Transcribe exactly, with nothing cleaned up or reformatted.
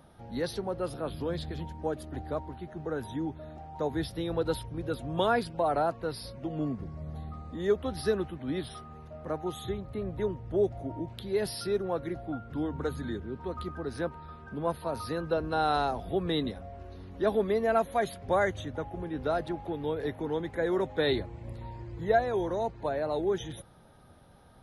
E essa é uma das razões que a gente pode explicar por que que o Brasil talvez tenha uma das comidas mais baratas do mundo. E eu estou dizendo tudo isso para você entender um pouco o que é ser um agricultor brasileiro. Eu estou aqui, por exemplo, numa fazenda na Romênia. E a Romênia ela faz parte da comunidade econômica europeia. E a Europa, ela hoje